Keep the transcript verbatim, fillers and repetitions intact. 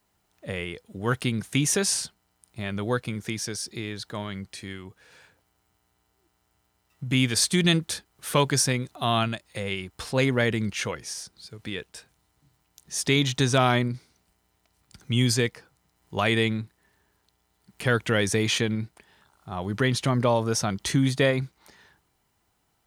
a working thesis, and the working thesis is going to be the student focusing on a playwriting choice. So be it stage design, music, lighting, characterization. Uh, we brainstormed all of this on Tuesday.